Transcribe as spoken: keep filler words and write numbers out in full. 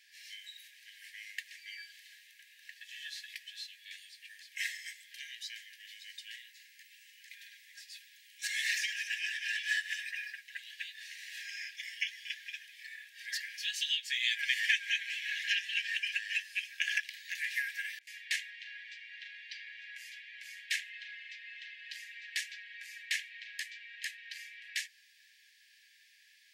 Did you just say you just saw me listen to Tracy? Yeah, I'm saying that videos on Twitter. Okay, that makes sense. Best of luck to you, Anthony. Thank you, Anthony.